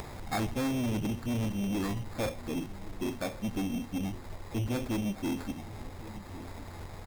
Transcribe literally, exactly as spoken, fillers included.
ai femmini del primo giro, Vettel, per partite ultime, e già tredicesimo.